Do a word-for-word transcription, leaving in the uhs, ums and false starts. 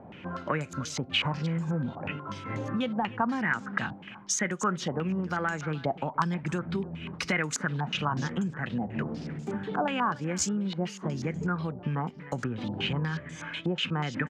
o jakýsi černý humor. Jedna kamarádka se dokonce domnívala, že jde o anekdotu, kterou jsem našla na internetu. Ale já věřím, že se jednoho dne objeví žena, jež mé